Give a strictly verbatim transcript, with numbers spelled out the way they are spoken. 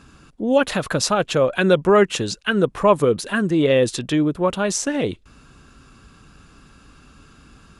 What have Casacho and the brooches and the proverbs and the airs to do with what I say?